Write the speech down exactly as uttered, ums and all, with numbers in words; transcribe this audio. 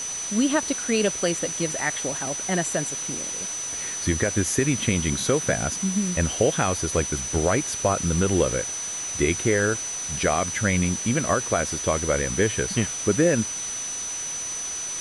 We have to create a place that gives actual help and a sense of community. So you've got this city changing so fast, mm-hmm. and Hull House is like this bright spot in the middle of it. Daycare, job training, even art classes talk about ambitious. Yeah. But then